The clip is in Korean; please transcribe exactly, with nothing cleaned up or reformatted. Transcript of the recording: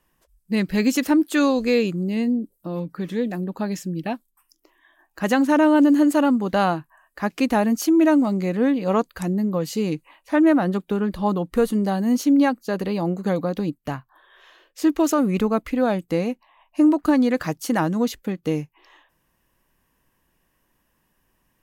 네, 백이십삼 쪽에 있는 어, 글을 낭독하겠습니다. 가장 사랑하는 한 사람보다 각기 다른 친밀한 관계를 여럿 갖는 것이 삶의 만족도를 더 높여준다는 심리학자들의 연구 결과도 있다. 슬퍼서 위로가 필요할 때, 행복한 일을 같이 나누고 싶을 때,